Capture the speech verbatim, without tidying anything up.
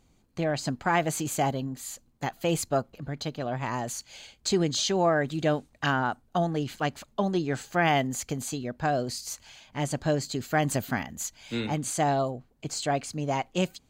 there are some privacy settings that Facebook in particular has to ensure you don't uh, only like only your friends can see your posts as opposed to friends of friends. Mm. And so it strikes me that if